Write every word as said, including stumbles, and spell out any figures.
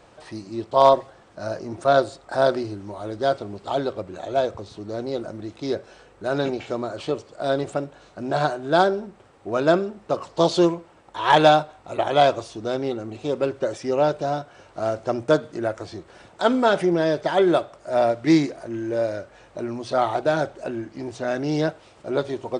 في إطار إنفاذ هذه المعالجات المتعلقة بالعلائق السودانية الأمريكية، لأنني كما أشرت آنفا أنها لن ولم تقتصر على العلائق السودانية الأمريكية، بل تأثيراتها تمتد إلى كثير. أما فيما يتعلق بالمساعدات الإنسانية التي تقدم